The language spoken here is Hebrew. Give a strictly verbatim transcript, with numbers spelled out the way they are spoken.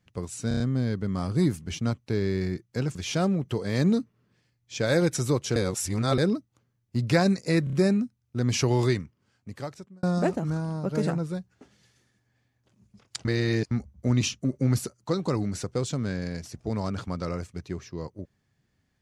התפרסם במעריב בשנת אלף, ושם הוא טוען שהארץ הזאת של ציון הלל היא גן עדן למשוררים. נקרא קצת מהרעיון הזה? קודם כל הוא מספר שם סיפור נורא נחמד על א' ב' יהושע.